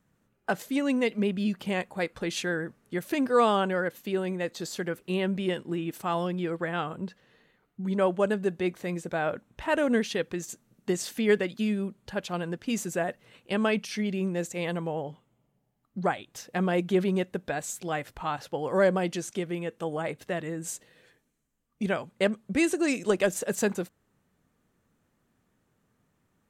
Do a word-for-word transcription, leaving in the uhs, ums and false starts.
a feeling that maybe you can't quite place your, your finger on, or a feeling that's just sort of ambiently following you around. You know, one of the big things about pet ownership is this fear that you touch on in the piece is that, am I treating this animal right? Am I giving it the best life possible? Or am I just giving it the life that is, you know, basically like a, a sense of